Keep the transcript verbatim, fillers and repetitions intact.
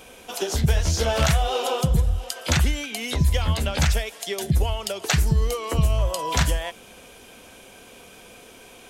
Special. He's gonna take you on a cruise.